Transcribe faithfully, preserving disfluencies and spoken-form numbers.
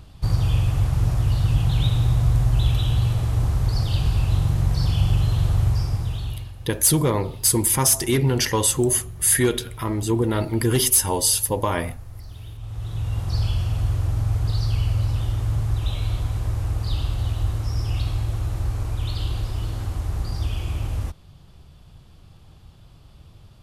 Der Zugang zum fast ebenen Schlosshof führt am sogenannten Gerichtshaus vorbei.